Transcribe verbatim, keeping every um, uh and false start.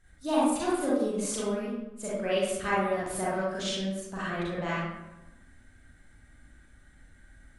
Yes, tell Silky the story, said Grace, piling up several cushions behind her back.